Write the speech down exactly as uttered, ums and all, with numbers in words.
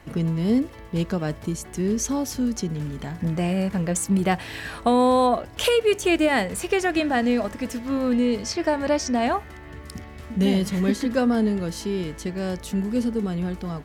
있는 메이크업 아티스트 서수진입니다. 네, 반갑습니다. 어, K-뷰티에 대한 세계적인 반응 어떻게 두 분은 실감을 하시나요? 네, 네. 정말 실감하는 것이 제가 중국에서도 많이 활동하고